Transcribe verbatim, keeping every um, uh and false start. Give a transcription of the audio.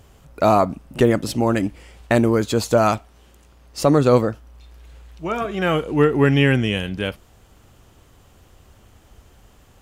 uh, getting up this morning, and it was just uh, summer's over. Well, you know, we're we're nearing the end. Definitely.